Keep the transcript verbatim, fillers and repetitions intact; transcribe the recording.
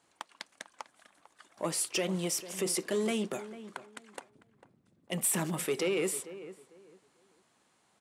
or strenuous physical labor. And some of it is.